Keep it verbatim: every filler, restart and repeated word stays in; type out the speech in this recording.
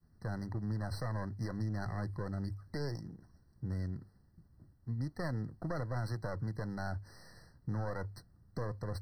niin kuin minä sanon ja minä aikoinani tein, niin miten, kuvaile vähän sitä, että miten nämä nuoret toivottavasti